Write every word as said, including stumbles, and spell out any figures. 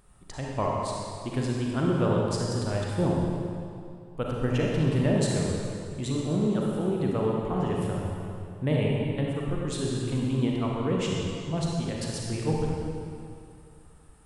type parts because of the undeveloped sensitized film, but the projecting kinetoscope, using only a fully developed positive film, may, and for purposes of convenient operation, must be excessively open.